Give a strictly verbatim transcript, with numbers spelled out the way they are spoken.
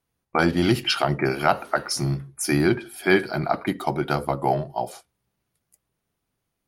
Weil die Lichtschranke Radachsen zählt, fällt ein abgekoppelter Waggon auf.